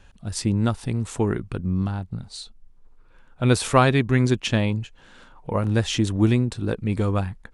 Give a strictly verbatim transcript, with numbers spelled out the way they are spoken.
I see nothing for it but madness. Unless Friday brings a change, or unless she's willing to let me go back.